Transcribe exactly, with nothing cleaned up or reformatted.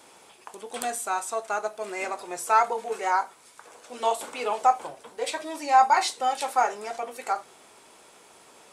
Quando começar a saltar da panela, começar a borbulhar, o nosso pirão tá pronto. Deixa cozinhar bastante a farinha para não ficar